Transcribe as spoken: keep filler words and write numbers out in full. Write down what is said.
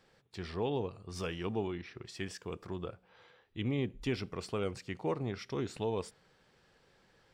тяжелого, заебывающего сельского труда. Имеет те же прославянские корни, что и слово